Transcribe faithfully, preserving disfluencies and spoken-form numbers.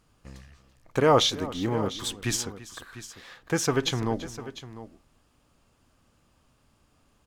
Трябваше да ги имаме по списък. Те са вече много.